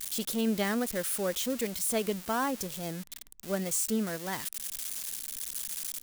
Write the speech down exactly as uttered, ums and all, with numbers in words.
She came down with her four children to say goodbye to him when the steamer left.